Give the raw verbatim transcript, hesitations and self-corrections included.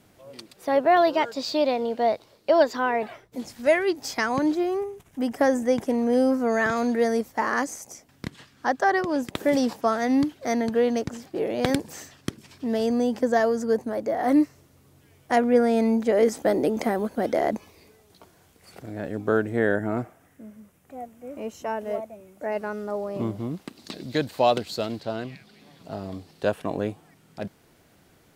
So I barely got to shoot any, but it was hard. It's very challenging because they can move around really fast. I thought it was pretty fun and a great experience, mainly because I was with my dad. I really enjoy spending time with my dad. So I got your bird here, huh? Mm-hmm. You shot it right on the wing. Mm-hmm. Good father-son time, um, definitely.